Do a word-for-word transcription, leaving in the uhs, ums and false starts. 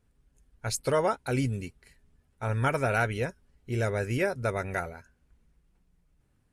Es troba a l'Índic: el Mar d'Aràbia i la Badia de Bengala.